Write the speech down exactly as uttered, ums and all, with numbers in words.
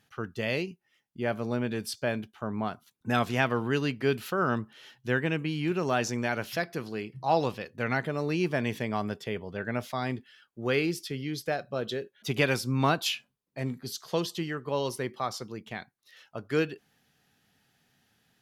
per day. You have a limited spend per month. Now, if you have a really good firm, they're going to be utilizing that effectively, all of it. They're not going to leave anything on the table. They're going to find ways to use that budget to get as much and as close to your goal as they possibly can. A good